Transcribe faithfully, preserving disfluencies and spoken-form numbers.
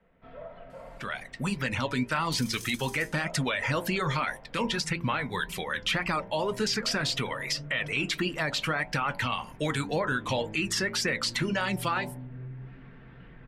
We've been helping thousands of people get back to a healthier heart. Don't just take my word for it. Check out all of the success stories at H B extract dot com or to order, call eight six six, two nine five